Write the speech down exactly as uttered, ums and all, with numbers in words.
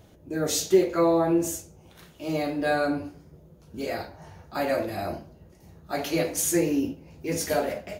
they're stick-ons, and um, yeah, I don't know. I can't see. It's got a